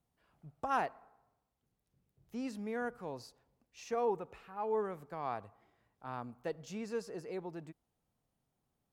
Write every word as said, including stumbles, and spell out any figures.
But these miracles show the power of God, um, that Jesus is able to do